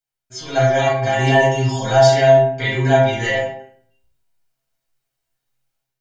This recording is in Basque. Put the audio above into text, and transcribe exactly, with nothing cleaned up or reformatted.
Venezuelarra gariarekin jolasean Perura bidean.